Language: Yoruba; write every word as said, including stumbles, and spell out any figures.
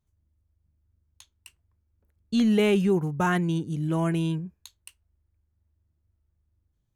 Ilẹ̀ Yorùbá ni Ìlọrin.